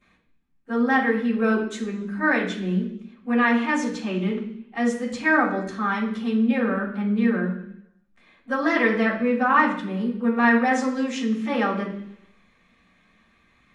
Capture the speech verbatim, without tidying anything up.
The letter he wrote to encourage me when I hesitated as the terrible time came nearer and nearer. The letter that revived me when my resolution failed at